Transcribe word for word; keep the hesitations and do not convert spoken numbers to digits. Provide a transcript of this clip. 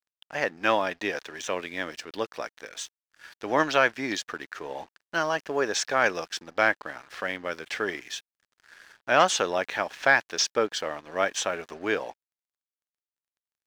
I had no idea the resulting image would look like this. The worm's eye view is pretty cool, and I like the way the sky looks in the background, framed by the trees. I also like how fat the spokes are on the right side of the wheel.